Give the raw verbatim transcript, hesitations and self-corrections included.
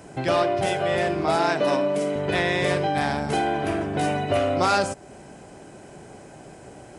God came in my heart, and now my